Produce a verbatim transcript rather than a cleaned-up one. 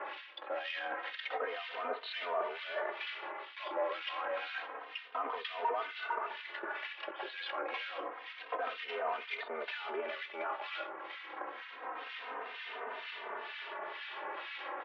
I, uh, pretty up on it, seen a lot of it. Although it's my uncle's old one. Just this one here, about video and fixing the cubby and everything else.